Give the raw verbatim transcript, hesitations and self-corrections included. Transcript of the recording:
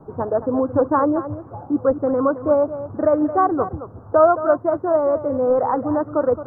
hace muchos años y pues tenemos que revisarlo. Todo proceso debe tener algunas correcciones.